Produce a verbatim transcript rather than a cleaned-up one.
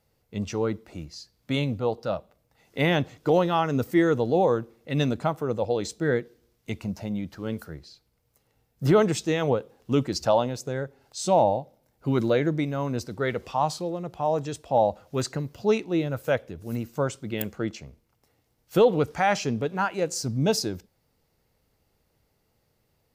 enjoyed peace, being built up, and going on in the fear of the Lord and in the comfort of the Holy Spirit, it continued to increase. Do you understand what Luke is telling us there? Saul, who would later be known as the great apostle and apologist Paul, was completely ineffective when he first began preaching. Filled with passion, but not yet submissive